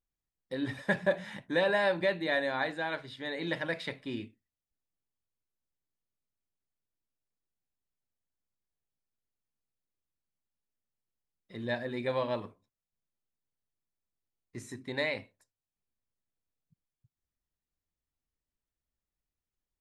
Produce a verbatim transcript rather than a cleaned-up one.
ال- لا لا بجد، يعني عايز اعرف اشمعنى، ايه اللي خلاك شكيت؟ لا، الاجابه غلط. في الستينات.